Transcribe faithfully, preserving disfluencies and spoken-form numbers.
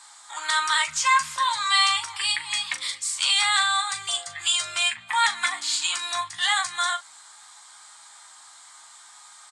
Una machafu mengi siaoni, nimekwama shimo la